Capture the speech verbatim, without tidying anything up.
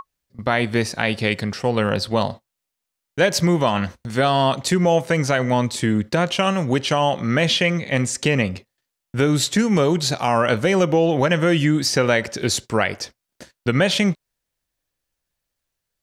by this I K controller as well. Let's move on. There are two more things I want to touch on, which are meshing and skinning. Those two modes are available whenever you select a sprite. The meshing